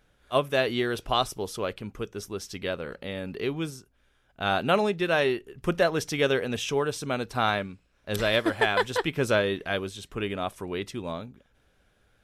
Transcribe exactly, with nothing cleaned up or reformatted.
of that year as possible so I can put this list together. And it was uh, not only did I put that list together in the shortest amount of time as I ever have, just because I, I was just putting it off for way too long.